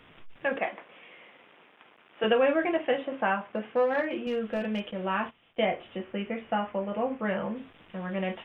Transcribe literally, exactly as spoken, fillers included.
Okay, so the way we're going to finish this off, before you go to make your last stitch, just leave yourself a little room, and we're going to